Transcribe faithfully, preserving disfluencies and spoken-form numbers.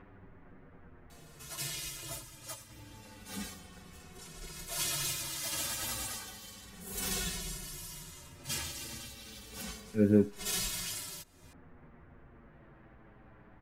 Evet, evet.